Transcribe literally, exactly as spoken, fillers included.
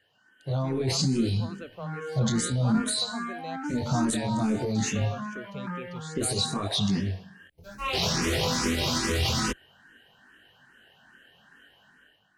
It always me, I just knows. Here comes that vibration. This is Fox G.